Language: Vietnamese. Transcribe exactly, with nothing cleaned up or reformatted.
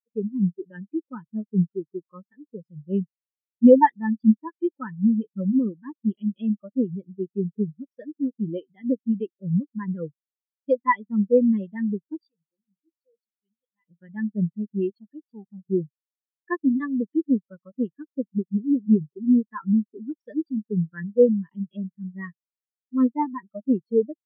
tiến hành dự đoán kết quả theo từng kiểu cực có sẵn của sảnh game. Nếu bạn đoán chính xác kết quả như hệ thống mở bát thì anh em có thể nhận về tiền thưởng hấp dẫn theo tỷ lệ đã được quy định ở mức ban đầu. Hiện tại dòng game này đang được phát triển với hình thức chơi trực tuyến hiện đại và đang dần thay thế cho cách chơi thông thường. Các tính năng được kết hợp và có thể khắc phục được những nhược điểm cũng như tạo nên sự hấp dẫn trong từng ván game mà anh em tham gia. Ngoài ra bạn có thể chơi bất